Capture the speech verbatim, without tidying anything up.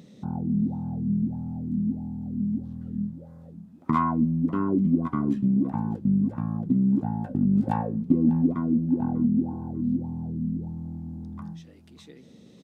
Shaky, shaky.